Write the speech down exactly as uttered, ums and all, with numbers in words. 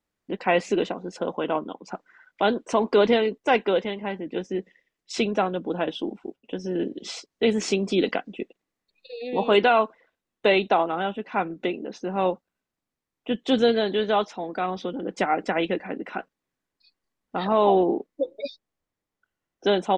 就开四个小时车回到农场。反正从隔天再隔天开始，就是心脏就不太舒服，就是类似心悸的感觉。嗯、我回到北岛，然后要去看病的时候，就就真的就是要从刚刚说那个加加医科开始看，然后真的超